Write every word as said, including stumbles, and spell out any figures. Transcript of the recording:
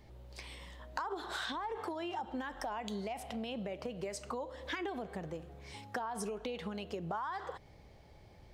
अब हर कोई अपना कार्ड लेफ्ट में बैठे गेस्ट को हैंड ओवर कर दे। कार्ड्स रोटेट होने के बाद